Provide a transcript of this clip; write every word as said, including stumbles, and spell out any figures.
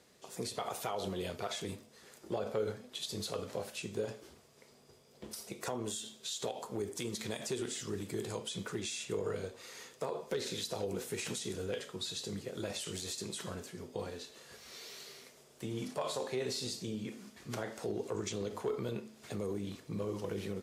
I think it's about a thousand milliamp actually, LiPo just inside the buffer tube there. It comes stock with Dean's connectors, which is really good, helps increase your, uh, the, basically just the whole efficiency of the electrical system. You get less resistance running through the wires. The buttstock here, this is the Magpul original equipment, M O E, M O, whatever you want to